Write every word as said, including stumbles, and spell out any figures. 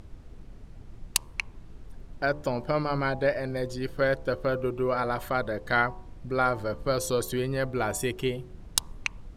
Eton ƒe mama ɖe energy ƒe teƒe dodo alafa ɖeka blaeve ƒe sɔsɔe nye blaasiekɛ.